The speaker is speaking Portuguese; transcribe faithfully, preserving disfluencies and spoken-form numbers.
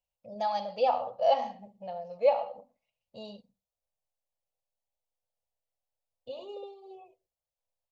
Não é nubióloga, não é nubióloga. E e